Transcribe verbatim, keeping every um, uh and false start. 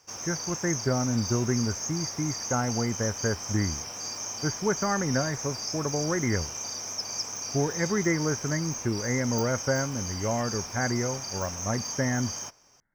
just what they've done in building the C C Skywave S S D, the Swiss Army knife of portable radios. For everyday listening to A M or F M in the yard or patio or on the nightstand,